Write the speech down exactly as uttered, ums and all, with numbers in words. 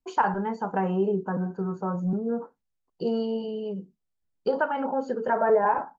puxado, né? Só para ele, fazendo tudo sozinho. E eu também não consigo trabalhar,